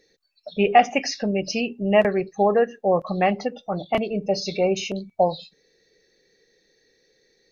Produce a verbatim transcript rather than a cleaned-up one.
The Ethics Committee never reported or commented on any investigation of